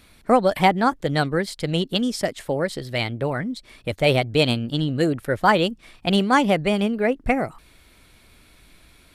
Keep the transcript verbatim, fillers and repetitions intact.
Hurlbut had not the numbers to meet any such force as Van Dorn's if they had been in any mood for fighting, and he might have been in great peril.